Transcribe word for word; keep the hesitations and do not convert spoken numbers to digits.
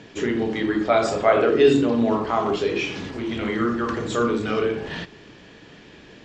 Tree will be reclassified. There is no more conversation. We, you know, your, your concern is noted.